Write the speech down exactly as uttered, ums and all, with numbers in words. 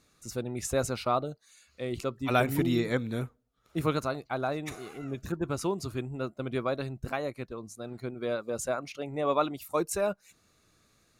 Das wäre nämlich sehr, sehr schade. Äh, ich glaub, die allein für die E M, ne? Ich wollte gerade sagen, allein eine dritte Person zu finden, damit wir weiterhin Dreierkette uns nennen können, wäre wär sehr anstrengend. Nee, aber Walle, mich freut sehr.